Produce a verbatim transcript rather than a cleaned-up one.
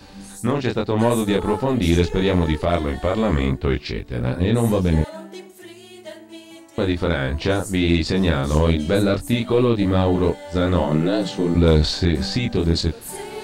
Non c'è stato modo di approfondire, speriamo di farlo in Parlamento, eccetera. E non va bene. Di Francia, vi segnalo il bell'articolo di Mauro Zanon sul sito del